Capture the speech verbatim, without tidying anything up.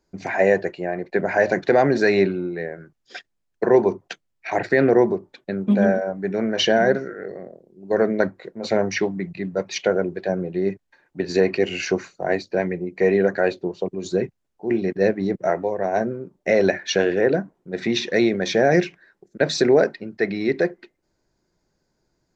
في حياتك. يعني بتبقى حياتك بتبقى عامل زي ال- الروبوت، حرفيا روبوت انت، مهم. بدون مشاعر. مجرد انك مثلا شوف بتجيب بقى، بتشتغل، بتعمل ايه، بتذاكر، شوف عايز تعمل ايه، كاريرك عايز توصل له ازاي. كل ده بيبقى عبارة عن آلة شغالة، مفيش أي مشاعر. وفي نفس الوقت إنتاجيتك